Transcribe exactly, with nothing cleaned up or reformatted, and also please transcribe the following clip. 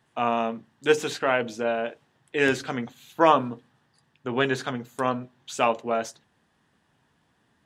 Um, this describes that it is coming from, the wind is coming from southwest.